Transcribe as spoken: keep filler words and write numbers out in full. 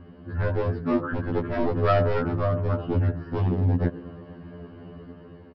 We have spoken to the Board of Libraries about what we have seen in the